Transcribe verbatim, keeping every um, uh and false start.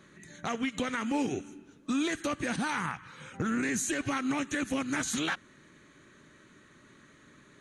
Are we gonna move? Lift up your heart. Receive anointing for next level.